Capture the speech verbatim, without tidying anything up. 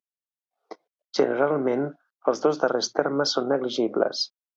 Generalment, els dos darrers termes són negligibles.